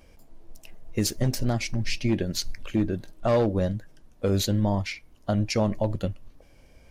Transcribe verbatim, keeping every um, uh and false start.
His international students included Earl Wynn, Ozan Marsh and John Ogden.